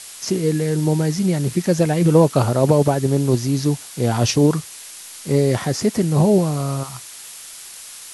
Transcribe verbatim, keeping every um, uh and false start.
المميزين يعني في كذا لعيب اللي هو كهربا وبعد منه زيزو، عاشور، حسيت ان هو